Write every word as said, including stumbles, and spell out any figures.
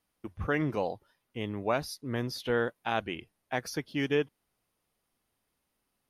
Pringle in Westminster Abbey, executed